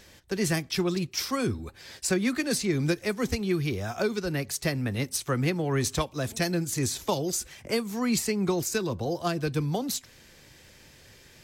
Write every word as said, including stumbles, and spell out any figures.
that is actually true. So you can assume that everything you hear over the next ten minutes from him or his top lieutenants is false. Every single syllable either demonstrates